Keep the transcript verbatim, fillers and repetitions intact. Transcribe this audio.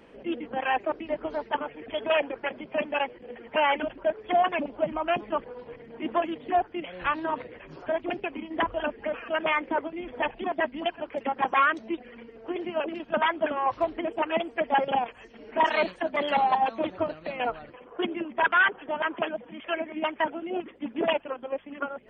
Sì, per capire cosa stava succedendo, per difendere eh, la stazione. In quel momento i poliziotti hanno praticamente blindato la stazione antagonista sia da dietro che da davanti, quindi isolandolo completamente dal, dal resto del, del corteo. Quindi davanti, davanti allo striscione degli antagonisti, dietro dove finivano